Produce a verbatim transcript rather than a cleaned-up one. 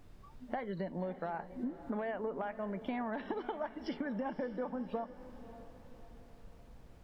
That just didn't look right. The way it looked like on the camera, it looked like she was down there doing something.